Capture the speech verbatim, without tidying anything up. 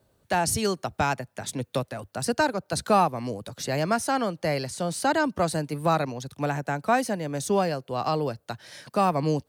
tämä silta päätettäisiin nyt toteuttaa, se tarkoittaisi kaavamuutoksia. Ja mä sanon teille, se on sadan prosentin varmuus, että kun me lähdetään Kaisaniemen suojeltua aluetta kaavamuuttaa,